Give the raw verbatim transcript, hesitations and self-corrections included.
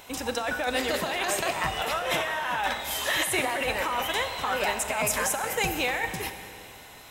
To the dog pound in your place? Oh, yeah. Oh, yeah. You seem pretty confident. Confidence oh, yeah. counts for something here.